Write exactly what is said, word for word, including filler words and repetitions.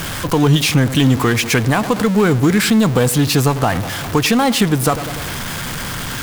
Стоматологічною клінікою щодня потребує вирішення безлічі завдань, починаючи від зап...